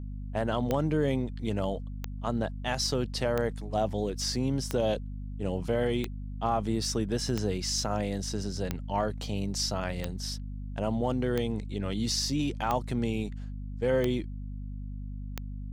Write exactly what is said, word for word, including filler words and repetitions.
And I'm wondering, you know, on the esoteric level, it seems that, you know, very obviously this is a science, this is an arcane science. And I'm wondering, you know, you see alchemy very